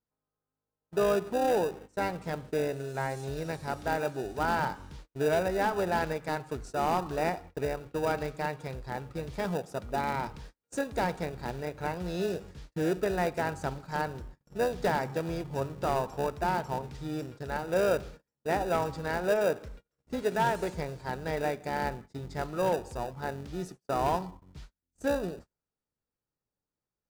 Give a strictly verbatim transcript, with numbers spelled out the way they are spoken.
โดยผู้สร้างแคมเปญรายนี้นะครับได้ระบุว่าเหลือระยะเวลาในการฝึกซ้อมและเตรียมตัวในการแข่งขันเพียงแค่หกสัปดาห์ซึ่งการแข่งขันในครั้งนี้ถือเป็นรายการสำคัญเนื่องจากจะมีผลต่อโควต้าของทีมชนะเลิศและรองชนะเลิศที่จะได้ไปแข่งขันในรายการชิงแชมป์โลกสองพันยี่สิบสองซึ่ง